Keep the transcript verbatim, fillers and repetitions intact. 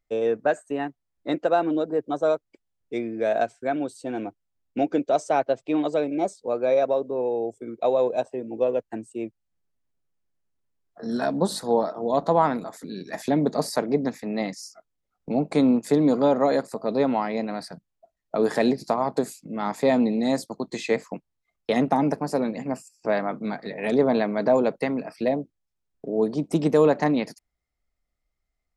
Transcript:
بس يعني انت بقى من وجهة نظرك الافلام والسينما ممكن تأثر على تفكير ونظر الناس، ولا هي برضه في الاول والاخر مجرد تمثيل؟ لا بص، هو هو اه طبعا الأف- الافلام بتأثر جدا في الناس. ممكن فيلم يغير رأيك في قضية معينة مثلا، او يخليك تتعاطف مع فئة من الناس ما كنتش شايفهم. يعني انت عندك مثلا، احنا في م- م- غالبا لما دولة بتعمل افلام وجيت تيجي دولة تانية